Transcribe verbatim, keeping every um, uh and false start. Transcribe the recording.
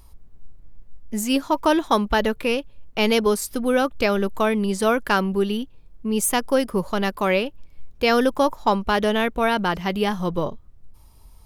যিসকল সম্পাদকে এনে বস্তুবোৰক তেওঁলোকৰ নিজৰ কাম বুলি মিছাকৈ ঘোষণা কৰে তেওঁলোকক সম্পাদনাৰ পৰা বাধা দিয়া হ'ব।